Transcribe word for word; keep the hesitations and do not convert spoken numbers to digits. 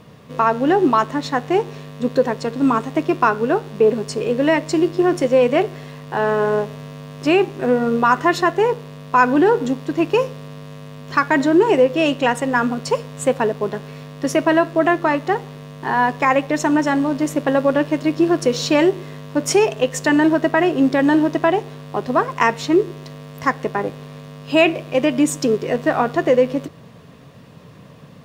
পাগুলো মাথার সাথে যুক্ত থাকছে, অর্থাৎ মাথা থেকে পাগুলো বের হচ্ছে। এগুলো অ্যাকচুয়ালি কি হচ্ছে যে এদের যে মাথার সাথে পাগুলো যুক্ত থেকে থাকার জন্য এদেরকে এই ক্লাসের নাম হচ্ছে সেফালোপোডা। তো সেফালোপোডার কয়েকটা ক্যারেক্টার্স আমরা জানবো যে সেফালোপোডার ক্ষেত্রে কি হচ্ছে, শেল হচ্ছে এক্সটার্নাল হতে পারে, ইন্টারনাল হতে পারে অথবা অ্যাবসেন্ট থাকতে পারে। হেড এদের ডিস্টিংক্ট, অর্থাৎ এদের ক্ষেত্রে